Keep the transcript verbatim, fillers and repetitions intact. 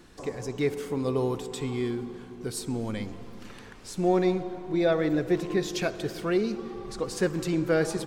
As a gift from the Lord to you this morning. This morning we are in Leviticus chapter three. It's got seventeen verses.